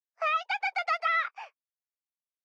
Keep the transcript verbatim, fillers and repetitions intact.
あいたたたたた。